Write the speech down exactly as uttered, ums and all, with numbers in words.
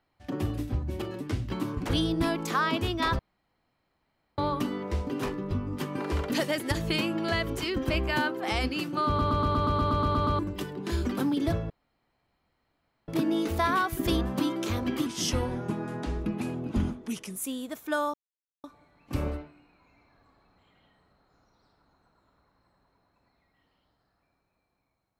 We know tidying up, but there's nothing left to pick up anymore. When we look beneath our feet, we can be sure we can see the floor.